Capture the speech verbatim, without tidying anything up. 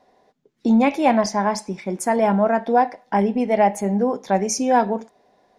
Iñaki Anasagasti jeltzale amorratuak adibideratzen du tradizioa gurtzen duen.